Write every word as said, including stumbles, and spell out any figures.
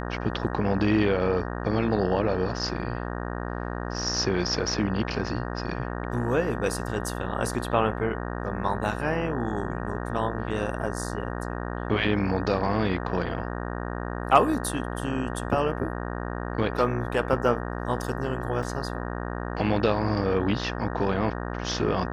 Je peux te recommander euh, pas mal d'endroits là-bas, c'est c'est c'est assez unique l'Asie. C'est Ouais, ben c'est très différent. Est-ce que tu parles un peu comme mandarin ou une autre langue euh, asiatique? oui, mandarin et coréen. Ah oui, tu, tu, tu parles un peu? Ouais. Comme capable d'entretenir une conversation? En mandarin, euh, oui, en coréen, plus euh, un